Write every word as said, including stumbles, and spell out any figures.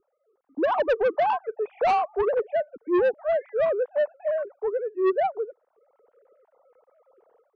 Now that we're back at the shop, we're going to check the fuel pressure on this engine. We're going to do that with